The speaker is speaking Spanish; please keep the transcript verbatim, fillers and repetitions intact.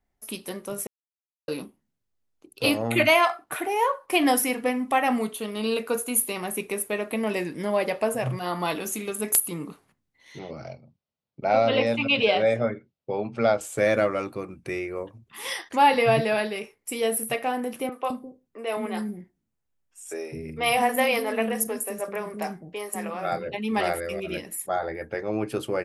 Quito, entonces eh, Ah, creo, creo que no sirven para mucho en el ecosistema, así que espero que no les no vaya a pasar nada malo si los extingo. bueno. ¿Tú Nada, cuál Mierda, te extinguirías? dejo. Fue un placer hablar contigo. Vale, vale, vale. Si ya se está acabando el tiempo, de una. Me Sí. dejas debiendo la respuesta a esa pregunta. Piénsalo, ¿a qué Vale, animal vale, vale. extinguirías? Vale, que tengo mucho sueño.